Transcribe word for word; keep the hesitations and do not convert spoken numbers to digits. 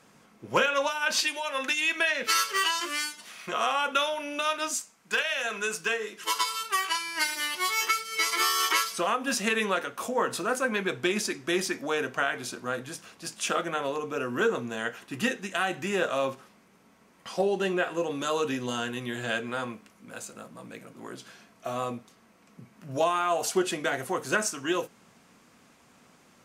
Well, why she wanna leave me? I don't understand this day. So I'm just hitting like a chord. So that's like maybe a basic, basic way to practice it, right? Just, just chugging on a little bit of rhythm there to get the idea of holding that little melody line in your head. And I'm messing up, I'm making up the words. Um, while switching back and forth, because that's the real